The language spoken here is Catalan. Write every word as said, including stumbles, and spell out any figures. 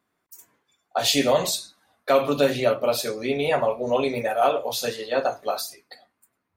Així doncs, cal protegir el praseodimi amb algun oli mineral o segellat en plàstic.